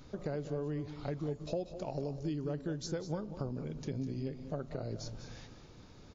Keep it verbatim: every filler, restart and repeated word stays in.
archives where we hydro-pulped all of the records that weren't permanent in the archives.